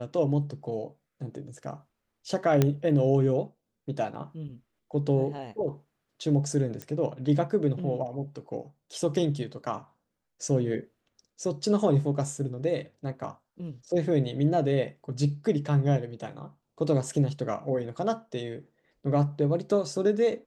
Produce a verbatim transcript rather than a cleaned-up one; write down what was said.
だともっとこう、なんていうんですか、社会への応用みたいなうん。ことはいはい。を注目するんですけど、理学部の方うん。はもっとこう、基礎研究とか、そういう、そっちの方にフォーカスするので、なんか、うん。そういうふうにみんなでこうじっくり考えるみたいなことが好きな人が多いのかなっていうのがあって、割とそれで